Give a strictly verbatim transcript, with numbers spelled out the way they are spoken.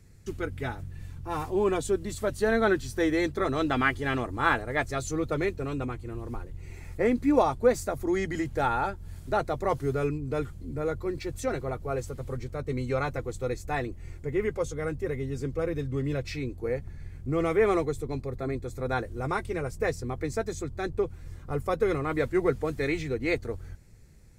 supercar ha una soddisfazione quando ci stai dentro, non da macchina normale, ragazzi, assolutamente non da macchina normale. E in più ha questa fruibilità data proprio dal, dal, dalla concezione con la quale è stata progettata e migliorata questo restyling, perché io vi posso garantire che gli esemplari del duemilacinque non avevano questo comportamento stradale. La macchina è la stessa, ma pensate soltanto al fatto che non abbia più quel ponte rigido dietro.